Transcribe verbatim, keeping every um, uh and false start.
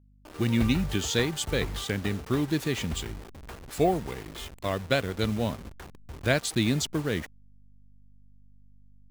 When you need to save space and improve efficiency, four ways are better than one. That's the inspiration.